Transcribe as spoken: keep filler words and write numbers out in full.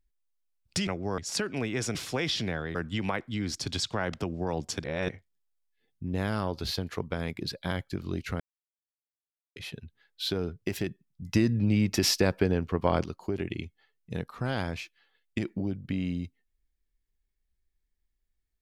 D in a word certainly is inflationary, or you might use to describe the world today. Now the central bank is actively trying to. So if it did need to step in and provide liquidity in a crash, it would be